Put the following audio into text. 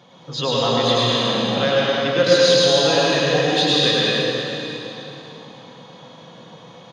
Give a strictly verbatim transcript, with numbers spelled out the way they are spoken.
Zona Music tre, diverse scuole e pochi studenti.